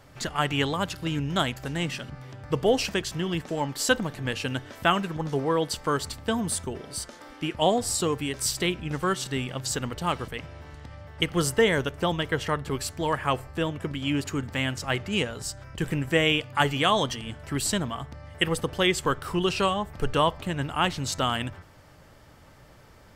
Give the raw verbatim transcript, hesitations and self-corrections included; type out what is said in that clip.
to ideologically unite the nation. The Bolsheviks' newly formed Cinema Commission founded one of the world's first film schools, the All-Soviet State University of Cinematography. It was there that filmmakers started to explore how film could be used to advance ideas, to convey ideology through cinema. It was the place where Kuleshov, Pudovkin, and Eisenstein